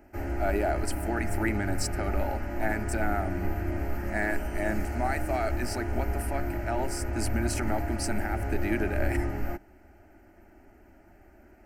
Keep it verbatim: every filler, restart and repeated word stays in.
Uh, yeah, it was forty-three minutes total. And, um, and, and my thought is like, what the fuck else does Minister Malcolmson have to do today?